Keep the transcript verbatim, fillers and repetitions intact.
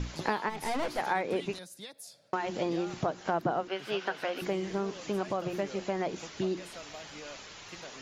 Uh, I, I like the R eight wise and e-sports car, but obviously it's not practical in Singapore because you can like speed